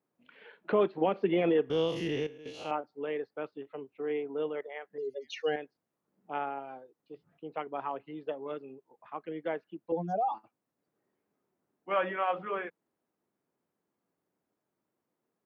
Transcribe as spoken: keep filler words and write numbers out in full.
Coach, once again, the ability to hit shots late, especially from three, Lillard, Anthony, then Trent. Uh, just can you talk about how huge that was and how can you guys keep pulling that off? Well, you know, I was really